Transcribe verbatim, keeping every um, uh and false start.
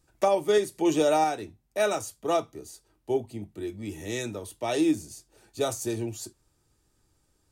talvez por gerarem, elas próprias, pouco emprego e renda aos países, já sejam